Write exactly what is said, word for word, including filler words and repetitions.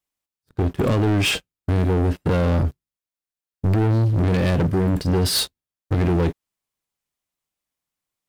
Let's go to others. We're gonna go with uh, broom. We're gonna add a broom to this. We're gonna do like